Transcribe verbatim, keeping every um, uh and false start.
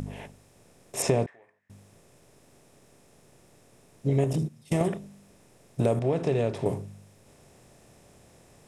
C'est à toi. Il m'a dit, tiens, la boîte, elle est à toi.